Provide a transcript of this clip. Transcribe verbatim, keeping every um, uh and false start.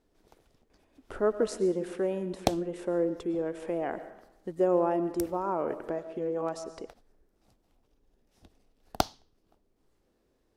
Purposely refrained from referring to your affair, though I am devoured by curiosity.